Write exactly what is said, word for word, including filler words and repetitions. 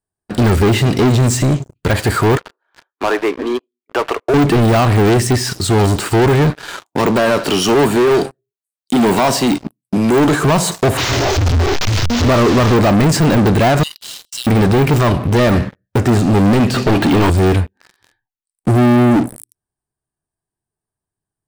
Innovation Agency, prachtig woord, maar ik denk niet dat er ooit een jaar geweest is zoals het vorige, waarbij dat er zoveel innovatie nodig was, of waardoor dat mensen en bedrijven beginnen denken van, damn, het is het moment om te innoveren. Hoe,